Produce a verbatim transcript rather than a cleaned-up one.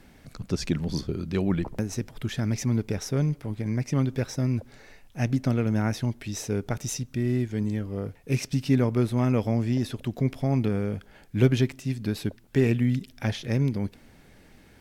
quand est-ce qu'elles vont se dérouler. C'est pour toucher un maximum de personnes, pour qu'un maximum de personnes habitant l'agglomération puissent participer, venir euh, expliquer leurs besoins, leurs envies et surtout comprendre euh, l'objectif de ce P L U I H M. Donc,